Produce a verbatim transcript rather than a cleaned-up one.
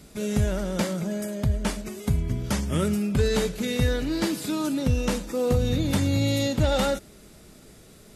है अनदेखी अनसुनी कोई